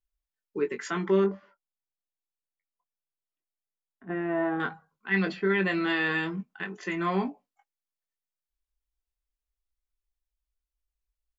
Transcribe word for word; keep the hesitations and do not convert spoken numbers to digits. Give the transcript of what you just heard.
with examples. Uh, I'm not sure, then uh, I would say no.